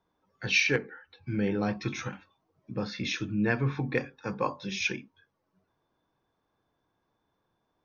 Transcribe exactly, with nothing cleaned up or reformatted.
A shepherd may like to travel, but he should never forget about the sheep.